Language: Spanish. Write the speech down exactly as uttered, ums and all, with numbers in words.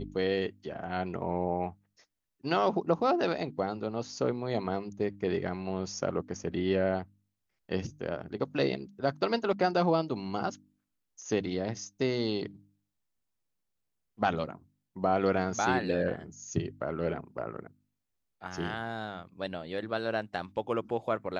y pues ya no, no, ju- los juego de vez en cuando, no soy muy amante que digamos a lo que sería este a League of Legends. Actualmente lo que anda jugando más sería este Valorant. Valorant, sí, le, Valorant. sí, Valorant, Valorant. Sí. Ah, bueno, yo el Valorant tampoco lo puedo jugar por la